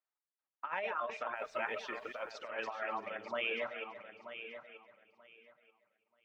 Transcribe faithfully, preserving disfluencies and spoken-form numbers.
I also have some issues with that storyline mainly.